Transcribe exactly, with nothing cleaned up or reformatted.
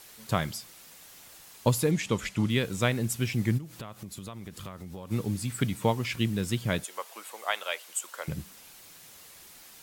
Times. Aus der Impfstoffstudie seien inzwischen genug Daten zusammengetragen worden, um sie für die vorgeschriebene Sicherheitsüberprüfung einreichen zu können.